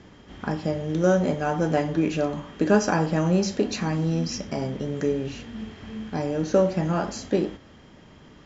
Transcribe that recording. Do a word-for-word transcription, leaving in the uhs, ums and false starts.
I can learn another language lor because I can only speak Chinese and English I also cannot speak